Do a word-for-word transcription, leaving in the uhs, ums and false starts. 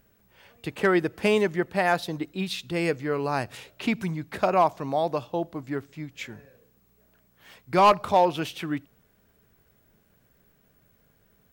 to carry the pain of your past into each day of your life, keeping you cut off from all the hope of your future. God calls us to return